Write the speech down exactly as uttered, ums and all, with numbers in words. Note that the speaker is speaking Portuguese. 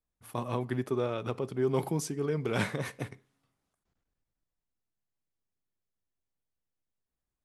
Falar o grito da, da patrulha eu não consigo lembrar.